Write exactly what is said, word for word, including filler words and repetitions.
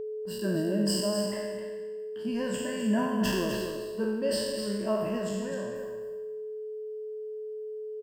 Just an insight. He has made known to us the mystery of His will.